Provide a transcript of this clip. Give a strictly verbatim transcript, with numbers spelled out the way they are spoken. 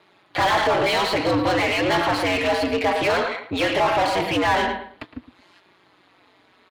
Cada torneo se compone de una fase de clasificación y otra fase final.